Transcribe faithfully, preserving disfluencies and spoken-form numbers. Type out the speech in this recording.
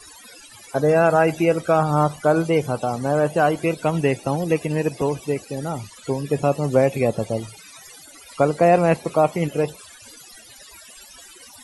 अरे यार आईपीएल का हाँ कल देखा था मैं। वैसे आईपीएल कम देखता हूँ लेकिन मेरे दोस्त देखते हैं ना, तो उनके साथ मैं बैठ गया था कल। कल का यार मैच तो काफी इंटरेस्ट